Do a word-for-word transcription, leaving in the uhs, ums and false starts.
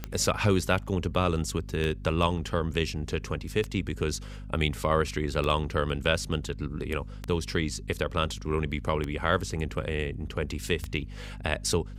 So how is that going to balance with the, the long-term vision to twenty fifty? Because, I mean, forestry is a long-term investment. It'll, you know, those trees, if they're planted, will only be probably be harvesting in, tw- in twenty fifty. Uh, so